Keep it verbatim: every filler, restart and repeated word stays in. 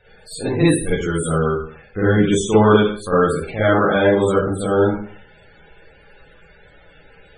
And his pictures are very distorted as far as the camera angles are concerned.